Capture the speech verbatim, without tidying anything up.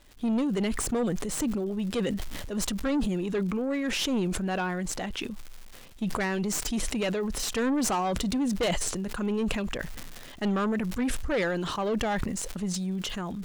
He knew the next moment the signal would be given that was to bring him either glory or shame from that iron statue. He ground his teeth together with stern resolve to do his best in the coming encounter, and murmured a brief prayer in the hollow darkness of his huge helm.